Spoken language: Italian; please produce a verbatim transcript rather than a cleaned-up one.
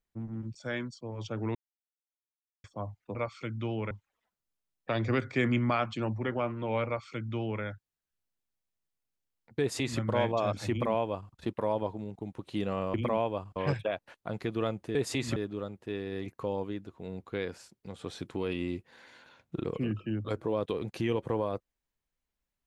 un senso, cioè quello che ho fatto, raffreddore. Anche perché mi immagino pure quando è raffreddore, Beh, sì, si me- cioè, prova, fai si niente. prova, si prova comunque un pochino, si Quindi, prova, o- cioè, anche durante, eh, sì, sì, durante il Covid, comunque, s- non so se tu hai, lo, sì, sì. lo hai provato, anche io l'ho provato,